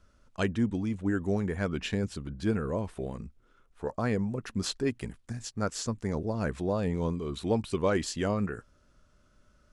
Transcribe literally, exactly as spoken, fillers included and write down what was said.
I do believe we are going to have the chance of a dinner off one, for I am much mistaken if that's not something alive lying on those lumps of ice yonder.